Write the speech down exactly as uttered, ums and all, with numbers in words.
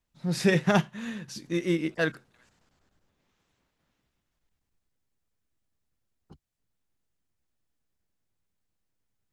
O sea, sí, y, y el-